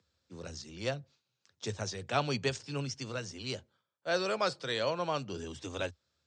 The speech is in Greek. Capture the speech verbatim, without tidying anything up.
η Βραζιλία και θα σε κάνω υπεύθυνον στη Βραζιλία. Ε, τώρα είμαστε τρία, όνομα του Θεού στη Βραζιλία.